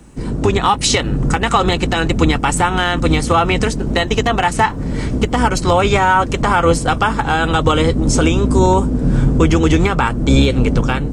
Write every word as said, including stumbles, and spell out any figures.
punya option. Karena kalau kita nanti punya pasangan, punya suami, terus nanti kita merasa kita harus loyal, kita harus apa, nggak boleh selingkuh, ujung-ujungnya batin gitu kan.